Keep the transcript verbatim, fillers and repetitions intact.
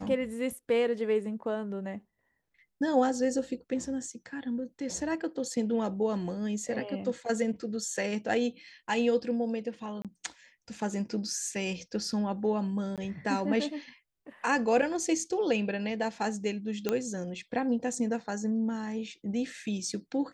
aquele desespero de vez em quando, né? Não, às vezes eu fico pensando assim, caramba, te- será que eu tô sendo uma boa mãe? Será que eu tô É, fazendo tudo certo? Aí, aí em outro momento eu falo, tô fazendo tudo certo, eu sou uma boa mãe e tal, mas agora eu não sei se tu lembra, né, da fase dele dos dois anos. Para mim tá sendo a fase mais difícil. Por